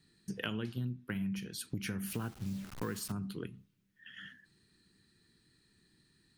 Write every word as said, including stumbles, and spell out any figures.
With elegant branches which are flattened horizontally.